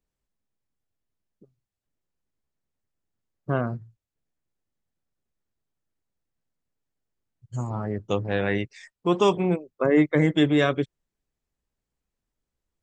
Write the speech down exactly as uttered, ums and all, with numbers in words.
हाँ हाँ, ये तो है भाई। वो तो अपने- भाई कहीं पे भी आप